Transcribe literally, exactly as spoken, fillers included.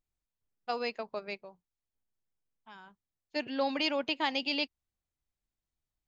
कौवे को, कौवे को। हाँ। फिर लोमड़ी रोटी खाने के लिए,